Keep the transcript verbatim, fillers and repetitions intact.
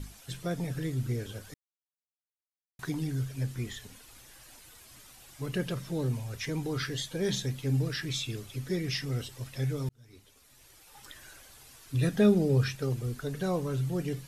бесплатных ликбезах, в книгах написано. Вот эта формула. Чем больше стресса, тем больше сил. Теперь еще раз повторю алгоритм. Для того, чтобы, когда у вас будет